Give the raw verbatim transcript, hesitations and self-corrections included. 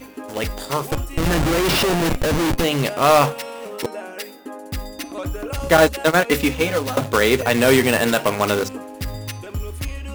like, perfect integration with everything. Uh, guys, no matter if you hate or love Brave, I know you're gonna end up on one of this.